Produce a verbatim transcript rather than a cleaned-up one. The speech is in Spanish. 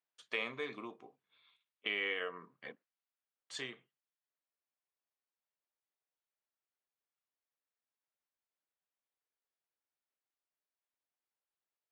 sostén del grupo. Em, eh, sí,